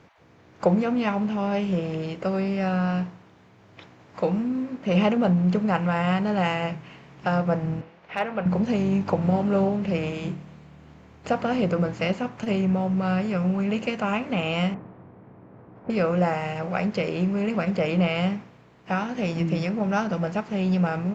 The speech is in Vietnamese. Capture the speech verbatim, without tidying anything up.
Cũng giống như ông thôi, thì tôi, ơ, cũng thì hai đứa mình chung ngành mà, nên là, ờ, mình hai đứa mình cũng thi cùng môn luôn, thì sắp tới thì tụi mình sẽ sắp thi môn, ơ, ví dụ nguyên lý kế toán nè, ví dụ là quản trị, nguyên lý quản trị nè. Đó, thì thì những môn đó tụi mình sắp thi nhưng mà